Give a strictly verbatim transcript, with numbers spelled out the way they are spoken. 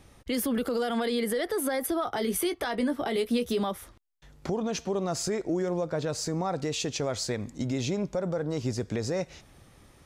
Республика Гларанвали, Елизавета Зайцева, Алексей Табинов, Олег Якимов. Пурныш пурнасы уйырлы качасы мар деші чывашсы. Игежин пір-біріне хизеплезе